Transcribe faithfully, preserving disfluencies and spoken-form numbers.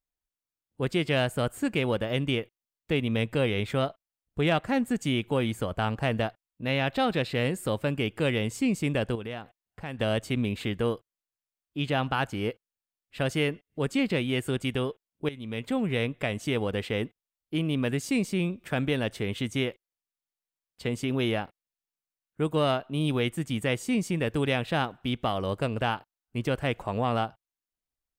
我借着所赐给我的恩典，对你们个人说，不要看自己过于所当看的，乃要照着神所分给个人信心的度量，看得清明适度。一章八节，首先，我借着耶稣基督为你们众人感谢我的神，因你们的信心传遍了全世界。诚心喂养。如果你以为自己在信心的度量上比保罗更大，你就太狂妄了。